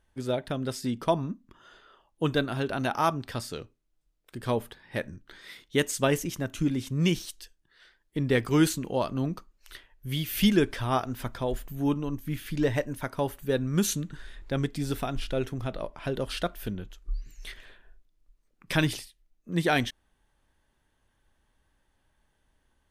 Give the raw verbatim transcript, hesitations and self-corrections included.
gesagt haben, dass sie kommen und dann halt an der Abendkasse gekauft hätten. Jetzt weiß ich natürlich nicht in der Größenordnung, wie viele Karten verkauft wurden und wie viele hätten verkauft werden müssen, damit diese Veranstaltung halt auch, halt auch stattfindet. Kann ich nicht einschätzen.